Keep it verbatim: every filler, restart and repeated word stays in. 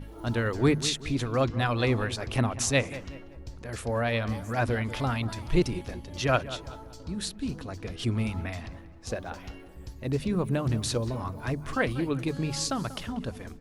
Under which Peter Rugg now labors I cannot say. Therefore I am rather inclined to pity than to judge. You speak like a humane man, said I. And if you have known him so long, I pray you will give me some account of him.